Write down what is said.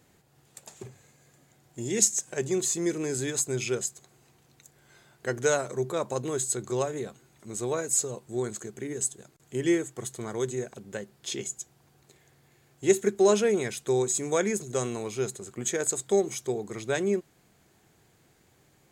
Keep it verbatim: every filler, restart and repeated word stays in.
Есть один всемирно известный жест, когда рука подносится к голове, называется воинское приветствие, или в простонародье отдать честь. Есть предположение, что символизм данного жеста заключается в том, что гражданин